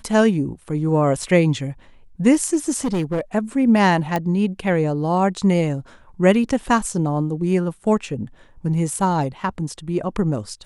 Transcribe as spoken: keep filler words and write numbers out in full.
tell you, for you are a stranger, this is the city where every man had need carry a large nail, ready to fasten on the wheel of fortune when his side happens to be uppermost.